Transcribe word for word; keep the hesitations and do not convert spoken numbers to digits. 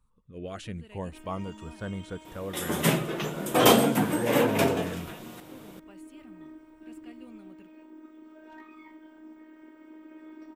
The Washington correspondents were sending such telegrams.